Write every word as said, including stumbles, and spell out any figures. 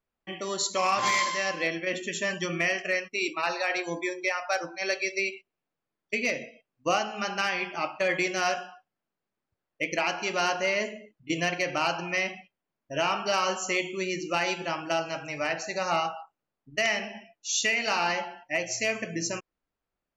To stop at there railway station, जो mail train थी, मालगाड़ी, वो भी उनके यहाँ पर रुकने लगी थी, ठीक है। वन नाइट आफ्टर डिनर, एक रात की बात है, डिनर के बाद में, Ramlal said to his wife, Ramlal ने अपनी वाइफ से कहा, देन शैल आई एक्सेप्ट